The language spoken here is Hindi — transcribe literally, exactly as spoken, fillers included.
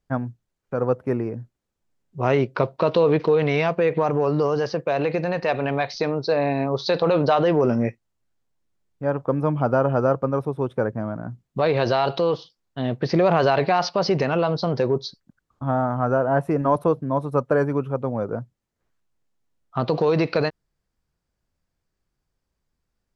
हम शरबत के लिए। भाई कब का तो अभी कोई नहीं है, आप एक बार बोल दो, जैसे पहले कितने थे अपने मैक्सिमम से, उससे थोड़े ज्यादा ही बोलेंगे। यार कम से कम हजार हजार पंद्रह सौ सोच के रखे हैं मैंने। भाई हजार तो अ, पिछली बार हजार के आसपास ही थे ना, लमसम थे कुछ। हाँ हजार ऐसी नौ सौ नौ सौ सत्तर ऐसी कुछ खत्म हुए थे। हाँ तो कोई दिक्कत है।